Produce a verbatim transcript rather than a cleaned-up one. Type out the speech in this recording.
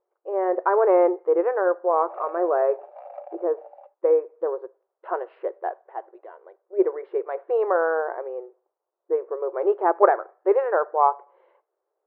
And I went in, they did a nerve block on my leg, because they there was a ton of shit that had to be done. Like, we had to reshape my femur, I mean, they removed my kneecap, whatever. They did a nerve block,